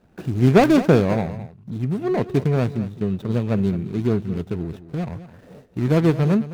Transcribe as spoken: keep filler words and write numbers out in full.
비리가 돼서요. 이 부분은 어떻게 생각하시는지 좀 정 장관님 의견을 좀 여쭤보고 싶고요. 일각에서는